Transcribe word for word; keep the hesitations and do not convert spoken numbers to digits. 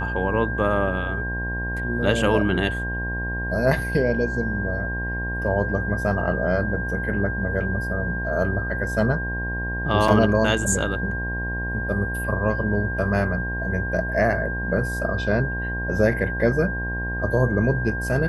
حوارات بقى، لا لاش اول لا. من اخر. ايوه لازم تقعد لك مثلا على الأقل تذاكر لك مجال مثلا أقل حاجة سنة. اه وسنة انا اللي هو كنت عايز أنت مت... اسالك. أنت متفرغ له تماما، يعني أنت قاعد بس عشان أذاكر كذا. هتقعد لمدة سنة